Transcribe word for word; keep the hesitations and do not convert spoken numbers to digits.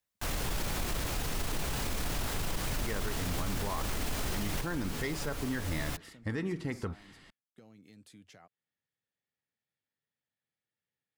together in one block, and you turn them face up in your hand, and then you take the going into child